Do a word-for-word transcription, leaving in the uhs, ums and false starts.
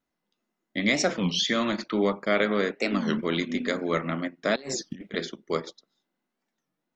En esa función estuvo a cargo de temas de políticas gubernamentales y presupuestos.